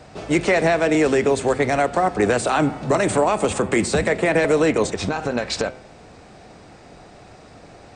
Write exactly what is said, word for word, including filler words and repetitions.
You can't have any illegals working on our property. That's, I'm running for office, for Pete's sake. I can't have illegals. It's not the next step.